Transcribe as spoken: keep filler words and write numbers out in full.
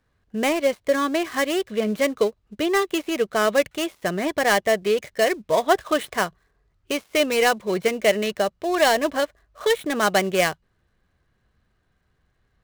मैं रेस्तरां में हर एक व्यंजन को बिना किसी रुकावट के समय पर आता देखकर बहुत खुश था। इससे मेरा भोजन करने का पूरा अनुभव खुशनुमा बन गया।